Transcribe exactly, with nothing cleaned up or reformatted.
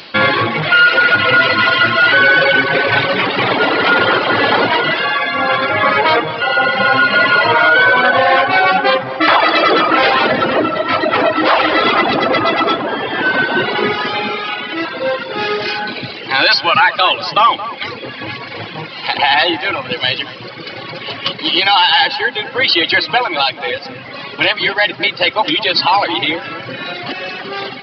Now, this is what I call a stone. How you doing over there, Major? You know, I, I sure do appreciate your spelling like this. Whenever you're ready for me to take over, you just holler, you hear?